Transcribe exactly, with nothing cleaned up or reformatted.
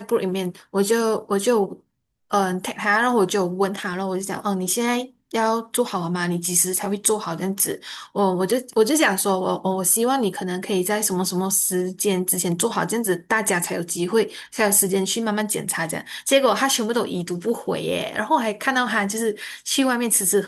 group 里面，我就我就嗯 tag 他，然后我就问他，然后我就讲，哦，你现在要做好了吗？你几时才会做好这样子？我我就我就想说，我我我希望你可能可以在什么什么时间之前做好，这样子大家才有机会，才有时间去慢慢检查这样。结果他全部都已读不回耶，然后我还看到他就是去外面吃吃